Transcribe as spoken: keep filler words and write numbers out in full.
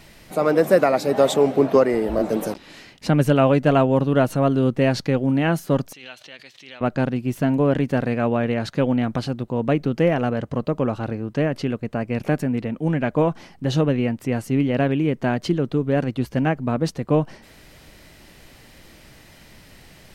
Mantentzen eta lasaitasun puntu hori mantentzen. Esan bezala hogeita lau ordura zabaldu dute askegunea, zortzi gazteak ez dira bakarrik izango, herritarre gaua ere askegunean pasatuko baitute, halaber protokoloa jarri dute, atxiloketak gertatzen diren unerako, desobedientzia zibila erabili eta atxilotu behar dituztenak babesteko